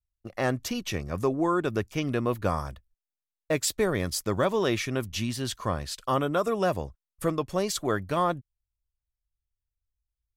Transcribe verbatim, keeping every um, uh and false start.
and teaching of the Word of the Kingdom of God. Experience the revelation of Jesus Christ on another level from the place where God